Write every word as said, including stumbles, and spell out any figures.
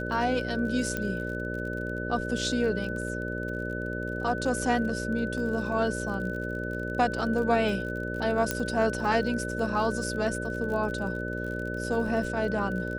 I am Gisli, of the Shieldings. Otto sendeth me to the Hallsun, but on the way I was to tell tidings to the houses west of the water. So have I done.